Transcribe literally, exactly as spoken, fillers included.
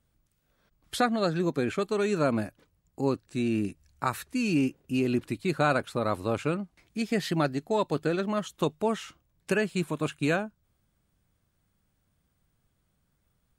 Ψάχνοντας λίγο περισσότερο είδαμε ότι αυτή η ελλειπτική χάραξη των ραβδόσεων είχε σημαντικό αποτέλεσμα στο πώς τρέχει η φωτοσκιά